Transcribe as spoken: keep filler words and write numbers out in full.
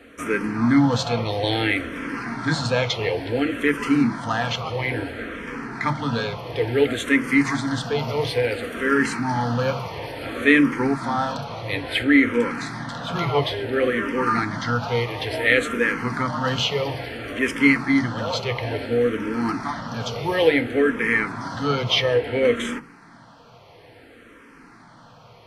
The newest in the line. This is actually a one fifteen flash pointer. A couple of the, the real distinct features of this spade, notice it has a very small lip, a thin profile, and three hooks. Three hooks is really important on your jerkbait. It just adds to that hookup ratio. You just can't beat it when you stick them with more than one. And it's really important to have good, sharp hooks.